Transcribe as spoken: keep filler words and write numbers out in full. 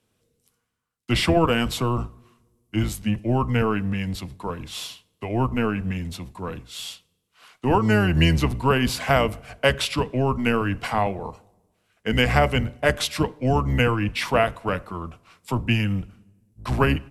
The short answer is the ordinary means of grace. The ordinary means of grace. The ordinary means of grace have extraordinary power, and they have an extraordinary track record for being great